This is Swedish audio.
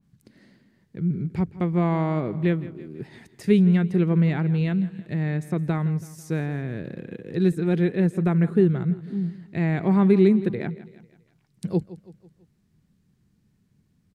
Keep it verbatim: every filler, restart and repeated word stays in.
Pappa var, blev tvingad till att vara med i armén, eh, Saddams, eh, eller Saddam-regimen. Mm. Eh, och han ville inte det. Och